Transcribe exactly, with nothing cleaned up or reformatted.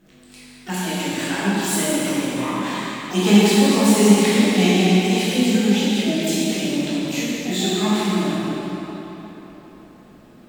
Parce qu'il y a quelques femmes qui s'aiment pour moi et qu'elle expose dans ses écrits la égalité physiologique multiple et non ponctuelle de ce grand féminin.